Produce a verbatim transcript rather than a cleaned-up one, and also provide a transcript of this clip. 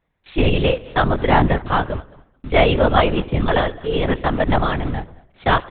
ചിലിയിലെ സമുദ്രാന്തർഭാഗം ജൈവ വൈവിധ്യങ്ങളാൽ ഏറെ സമ്പന്നമാണെന്ന് ശാസ്ത്ര